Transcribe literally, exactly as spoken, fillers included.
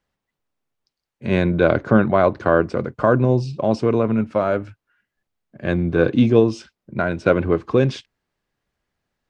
And uh, current wild cards are the Cardinals, also at eleven and five, and the Eagles, nine and seven, who have clinched.